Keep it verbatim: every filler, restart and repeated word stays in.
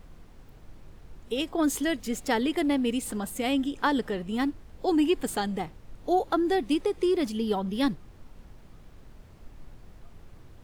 एह् कौंसलर जिस चाल्ली कन्नै मेरी समस्याएं गी हल करदियां न, ओह् मिगी पसंद ऐ। ओह् हमदर्दी ते धीरज लेई औंदियां न।